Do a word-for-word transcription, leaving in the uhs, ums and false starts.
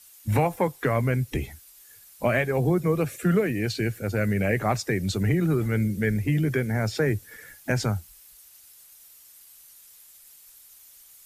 Hvorfor gør man det? Og er det overhovedet noget, der fylder i S F? Altså, jeg mener ikke retsstaten som helhed, men, men hele den her sag. Altså,